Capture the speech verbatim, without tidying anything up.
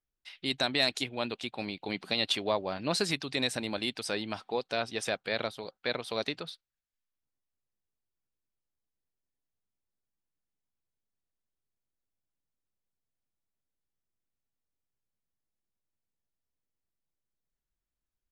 Y también aquí jugando aquí con mi, con mi pequeña chihuahua. No sé si tú tienes animalitos ahí, mascotas, ya sea perras o perros o gatitos.